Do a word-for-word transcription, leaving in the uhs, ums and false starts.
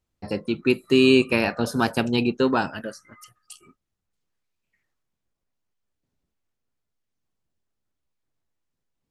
ChatGPT kayak atau semacamnya gitu bang, ada semacam.